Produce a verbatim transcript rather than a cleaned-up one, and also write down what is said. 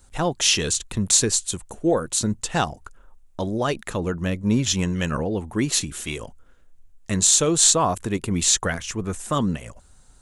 Talc schist consists of quartz and talc, a light-colored magnesian mineral of greasy feel, and so soft that it can be scratched with a thumbnail.